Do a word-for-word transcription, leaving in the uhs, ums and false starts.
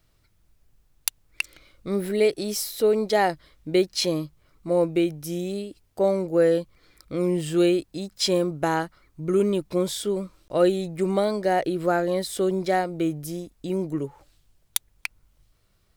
Nvle isonja bechen mobedi kongwe nzwe itchen ba bluni kunsu oyi jumanga ivoirien sonja bedi inglo.